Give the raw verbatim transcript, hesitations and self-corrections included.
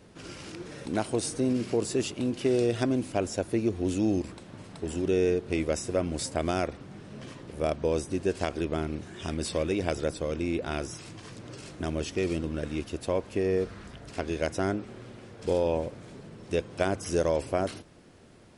نخستین پرسش این که همین فلسفه حضور حضور پیوسته و مستمر و بازدید تقریبا همه ساله حضرت عالی از نمایشگاه بین‌المللی کتاب که حقیقتاً با دقت، ظرافت